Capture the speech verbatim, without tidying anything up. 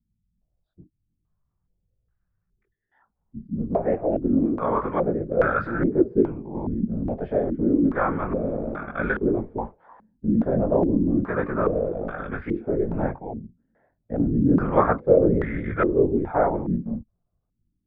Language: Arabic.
صحيح، ممكن أوقات الواحد يبقى أساسا مكسل ويبقى متشائم شوية ويقول لك يا عم أنا ألف بالأفكار اللي كان أدور كده كده مفيش حاجة هناك. يعني الواحد فعلا يجرب ويحاول.